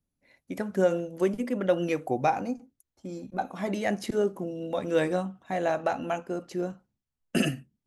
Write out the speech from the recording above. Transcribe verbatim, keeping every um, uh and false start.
Thì thông thường với những cái b đồng nghiệp của bạn ấy, thì bạn có hay đi ăn trưa cùng mọi người không? Hay là bạn mang cơm trưa?